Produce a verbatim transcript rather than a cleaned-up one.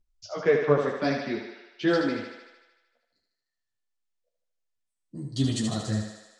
Okay, perfect. Thank you. Jeremy. Give me Javonte.